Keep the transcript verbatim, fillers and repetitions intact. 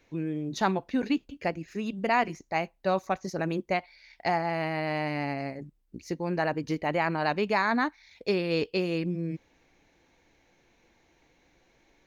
mhmm, diciamo più ricca di fibra rispetto forse solamente, ehm, seconda la vegetariana o la vegana, e, ehm